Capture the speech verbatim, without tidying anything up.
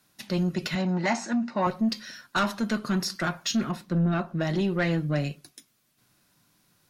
Rafting became less important after the construction of the Murg Valley Railway.